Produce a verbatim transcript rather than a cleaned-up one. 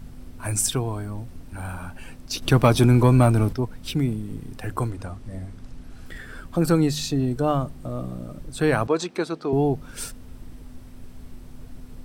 안쓰러워요. 아, 지켜봐주는 것만으로도 힘이 될 겁니다. 예. 황성희 씨가 어, 저희 아버지께서도